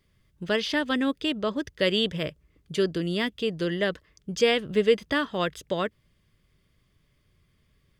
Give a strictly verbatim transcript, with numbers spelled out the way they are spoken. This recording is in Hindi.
वर्षावनों के बहुत करीब है, जो दुनिया के दुर्लभ जैव विविधता हॉटस्पॉट